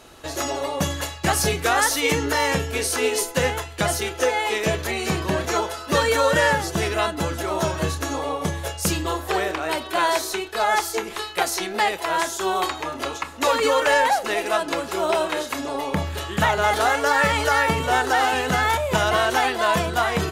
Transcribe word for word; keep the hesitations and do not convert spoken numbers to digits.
Casi, casi me quisiste, casi te querido yo. No llores, negra, no llores, no. Si no fuera el casi, casi, casi me caso con Dios. No llores, negra, no llores, no. La la la la la la la la la la la la.